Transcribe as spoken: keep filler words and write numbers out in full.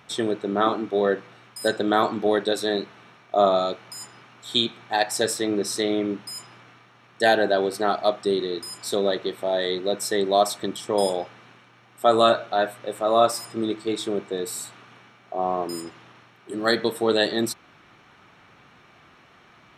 with the mountain board, that the mountain board doesn't uh, keep accessing the same data that was not updated. So like if I, let's say, lost control, if I, lo if I lost communication with this, um, and right before that instance,